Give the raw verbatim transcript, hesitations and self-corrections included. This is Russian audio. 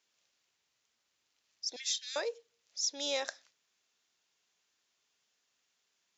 смешной смех